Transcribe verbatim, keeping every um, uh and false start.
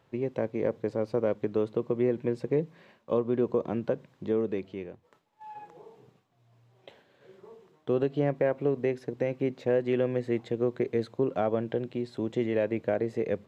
है ताकि आपके साथ साथ आपके दोस्तों को भी हेल्प मिल सके, और वीडियो को अंत तक ज़रूर देखिएगा। तो देखिए यहाँ पे आप लोग देख सकते हैं कि छह जिलों में शिक्षकों के स्कूल आवंटन की सूची जिलाधिकारी से